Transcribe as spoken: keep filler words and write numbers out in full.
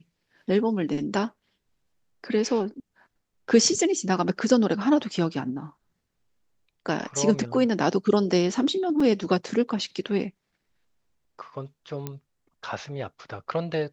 앨범을 낸다? 그래서 그 시즌이 지나가면 그전 노래가 하나도 기억이 안 나. 그러니까 지금 듣고 그러면 있는 나도 그런데 삼십 년 후에 누가 들을까 싶기도 해. 그건 좀 가슴이 아프다. 그런데